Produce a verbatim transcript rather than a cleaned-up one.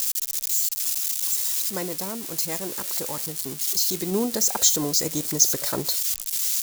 Meine Damen und Herren Abgeordneten, ich gebe nun das Abstimmungsergebnis bekannt.